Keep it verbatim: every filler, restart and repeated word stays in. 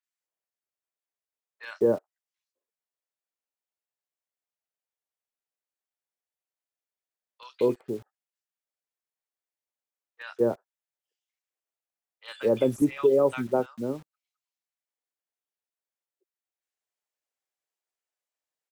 Ja. Ja. Okay. Okay. Ja. Ja. Ja, dann Ja, dann geht's gehst eher du auf eher 'n auf'n Sack, Sack, ne? ne?